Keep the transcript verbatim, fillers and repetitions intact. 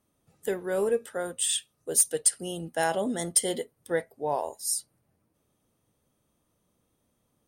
The road approach was between battlemented brick walls.